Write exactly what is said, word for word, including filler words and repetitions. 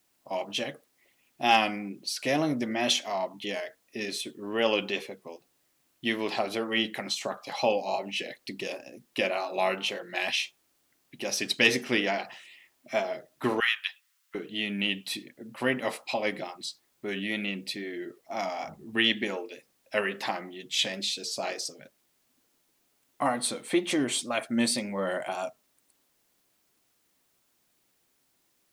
object, and scaling the mesh object is really difficult. You will have to reconstruct the whole object to get get a larger mesh, because it's basically a, a grid. But you need to a grid of polygons, but you need to uh, rebuild it every time you change the size of it. Alright, so features left missing were uh,